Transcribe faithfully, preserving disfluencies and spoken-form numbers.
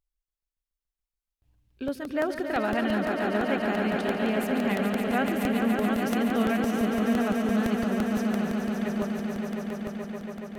Los empleados que trabajan en el empacador de carne que hacen Hiram podrán recibir un bono de cien dólares si se ponen la vacuna de COVID diecinueve.